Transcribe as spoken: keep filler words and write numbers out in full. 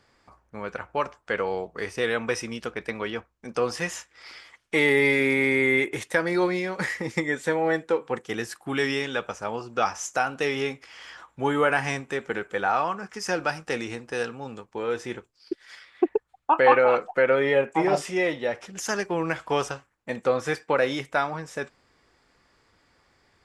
como de transporte, pero ese era un vecinito que tengo yo. Entonces, eh, este amigo mío, en ese momento, porque él es cule bien, la pasamos bastante bien, muy buena gente, pero el pelado no es que sea el más inteligente del mundo, puedo decir. Pero, pero divertido Ajá. sí ella, es que él sale con unas cosas. Entonces, por ahí estábamos en